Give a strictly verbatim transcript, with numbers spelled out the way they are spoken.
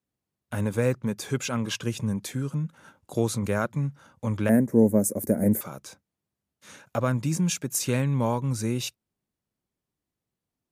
Eine Welt mit hübsch angestrichenen Türen, großen Gärten und Land Rovers auf der Einfahrt. Aber an diesem speziellen Morgen sehe ich